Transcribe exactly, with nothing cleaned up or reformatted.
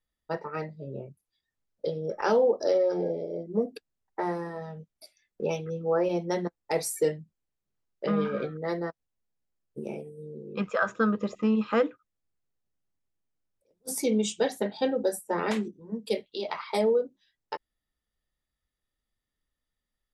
عنها يعني. آه، أو آه، ممكن آه، يعني هواية إن أنا أرسم، آه، امم إن أنا يعني انتي اصلا بترسمي حلو؟ بصي مش برسم حلو، بس عندي ممكن إيه أحاول